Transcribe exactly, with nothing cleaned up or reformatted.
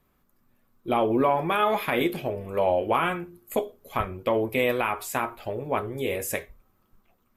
流浪貓喺銅鑼灣福群道嘅垃圾桶搵野食